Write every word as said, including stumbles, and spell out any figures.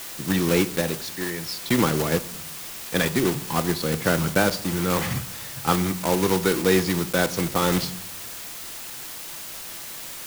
relate that experience to my wife, and I do. Obviously, I try my best, even though I'm a little bit lazy with that sometimes.